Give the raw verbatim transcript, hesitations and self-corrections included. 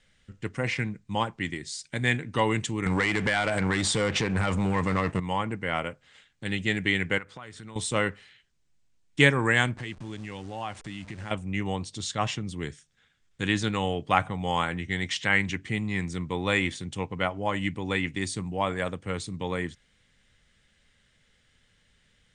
depression might be this, and then go into it and read about it and research it and have more of an open mind about it, and you're going to be in a better place. And also get around people in your life that you can have nuanced discussions with, that isn't all black and white, and you can exchange opinions and beliefs and talk about why you believe this and why the other person believes